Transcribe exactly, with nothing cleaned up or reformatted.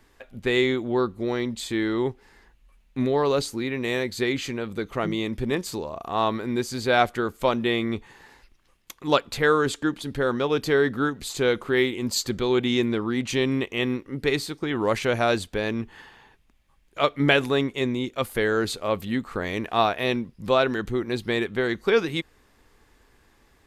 they were going to more or less lead an annexation of the Crimean Peninsula. Um, and this is after funding like terrorist groups and paramilitary groups to create instability in the region. And basically Russia has been uh, meddling in the affairs of Ukraine. Uh, and Vladimir Putin has made it very clear that he